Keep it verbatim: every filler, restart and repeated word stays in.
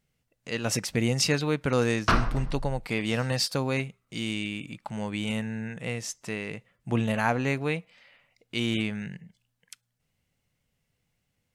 eh, las experiencias, güey, pero desde un punto como que bien honesto, güey, y, y como bien, este, vulnerable, güey, y...